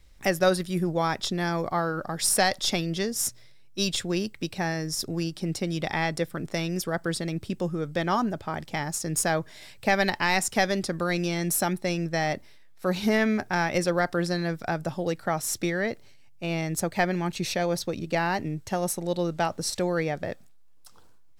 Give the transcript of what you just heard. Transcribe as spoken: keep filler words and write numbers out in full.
as those of you who watch know, our, our set changes each week because we continue to add different things representing people who have been on the podcast. And so Kevin, I asked Kevin to bring in something that for him uh, is a representative of the Holy Cross Spirit. And so Kevin, why don't you show us what you got and tell us a little about the story of it?